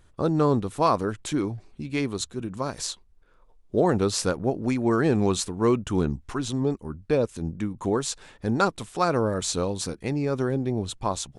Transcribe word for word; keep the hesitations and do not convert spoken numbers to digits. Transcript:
Unknown to Father, too, he gave us good advice. Warned us that what we were in was the road to imprisonment or death in due course, and not to flatter ourselves that any other ending was possible.